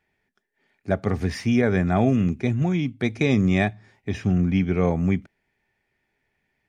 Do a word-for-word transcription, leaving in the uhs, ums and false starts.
La profecía de Nahum, que es muy pequeña, es un libro muy